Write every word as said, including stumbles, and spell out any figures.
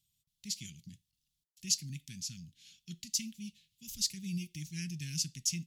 Det skal jeg holde op med. Det skal man ikke blande sammen. Og det tænkte vi, hvorfor skal vi egentlig ikke det? Hvad er det, der er så betændt